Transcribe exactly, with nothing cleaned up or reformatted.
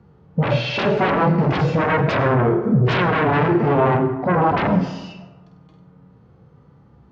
La chefferie est assurée par le délégué et le conductrice.